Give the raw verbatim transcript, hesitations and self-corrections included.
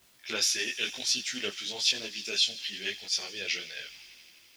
Classée, elle constitue la plus ancienne habitation privée conservée à Genève.